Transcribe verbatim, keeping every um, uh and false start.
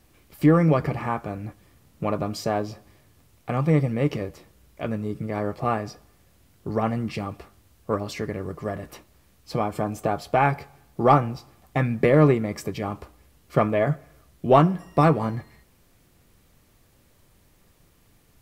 Fearing what could happen, one of them says, "I don't think I can make it." And the Negan guy replies, "Run and jump, or else you're going to regret it." So my friend steps back, runs, and barely makes the jump. From there, one by one,